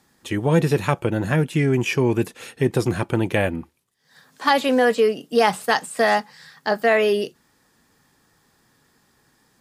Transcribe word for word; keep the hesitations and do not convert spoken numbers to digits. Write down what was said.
to you. Why does it happen, and how do you ensure that it doesn't happen again? Powdery mildew, yes, that's a, a very